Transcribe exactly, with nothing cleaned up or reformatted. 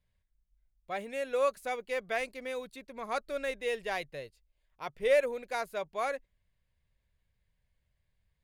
पहिने लोकसभकेँ बैंकमे उचित महत्व नहि देल जाइत अछि आ फेर हुनका सब पर